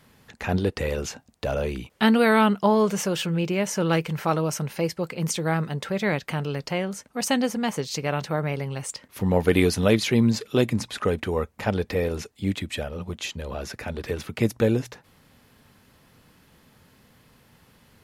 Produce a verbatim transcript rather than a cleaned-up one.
candlelit tales dot I E. And we're on all the social media, so like and follow us on Facebook, Instagram and Twitter at Candlelit Tales, or send us a message to get onto our mailing list. For more videos and live streams, like and subscribe to our Candlelit Tales YouTube channel, which now has a Candlelit Tales for Kids playlist.